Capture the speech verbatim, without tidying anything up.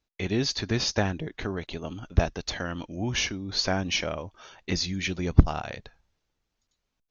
It is to this standard curriculum that the term Wushu Sanshou is usually applied.